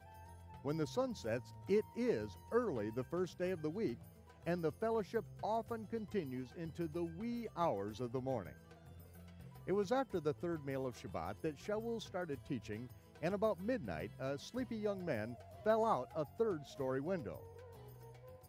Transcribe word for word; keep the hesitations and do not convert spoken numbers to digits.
When the sun sets, it is early the first day of the week, and the fellowship often continues into the wee hours of the morning. It was after the third meal of Shabbat that Shaul started teaching, and about midnight, a sleepy young man fell out a third-story window.